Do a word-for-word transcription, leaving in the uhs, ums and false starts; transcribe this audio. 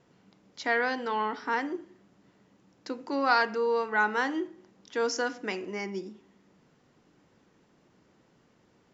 Cheryl Noronha Tunku Abdul Rahman Joseph McNally